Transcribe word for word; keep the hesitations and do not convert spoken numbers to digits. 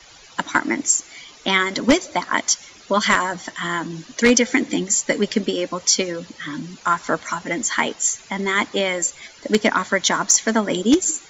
apartments. And with that, we'll have um, three different things that we can be able to um, offer Providence Heights. And that is that we can offer jobs for the ladies,